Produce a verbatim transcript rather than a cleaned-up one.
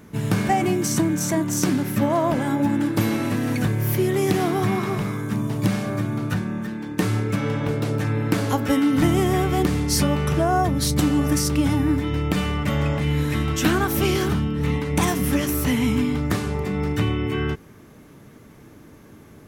Fading sunsets in the fall, I wanna feel it all. I've been living so close to the skin, trying to feel everything.